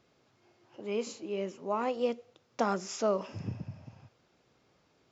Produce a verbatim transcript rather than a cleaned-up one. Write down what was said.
This is why it does so.